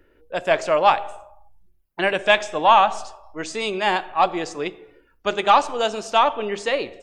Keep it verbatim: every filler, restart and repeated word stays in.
affects our life. And it affects the lost. We're seeing that, obviously. But the gospel doesn't stop when you're saved.